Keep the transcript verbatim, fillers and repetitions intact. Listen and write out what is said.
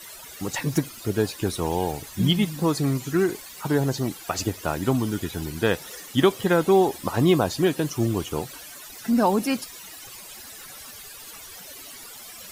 뭐 잔뜩 배달시켜서 이 리터 생주를 하루에 하나씩 마시겠다 이런 분들 계셨는데 이렇게라도 많이 마시면 일단 좋은 거죠. 근데 어제